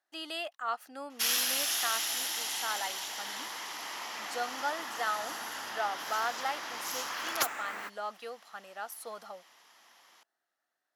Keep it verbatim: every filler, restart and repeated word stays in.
तितलीले आफ्नो मिल्ने साथी उषालाई भनिन्, जङ्गल जाऔँ र बाघलाई उसले किन पानी लग्यो भनेर सोधौँ।